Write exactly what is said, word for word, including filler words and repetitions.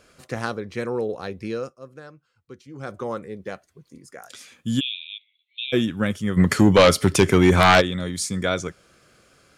to have a general idea of them, but you have gone in depth with these guys. Yeah, my ranking of Makuba is particularly high. You know, you've seen guys like